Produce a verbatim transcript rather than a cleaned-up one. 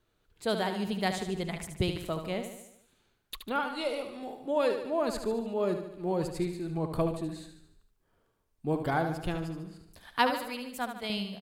So that you think that should be the next big focus? No, yeah, more, more in school, more, more as teachers, more coaches, more guidance counselors. I was reading something